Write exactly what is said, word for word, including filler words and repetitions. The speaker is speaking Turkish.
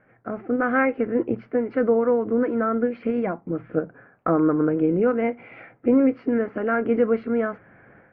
aslında herkesin içten içe doğru olduğuna inandığı şeyi yapması anlamına geliyor ve benim için mesela gece başımı yas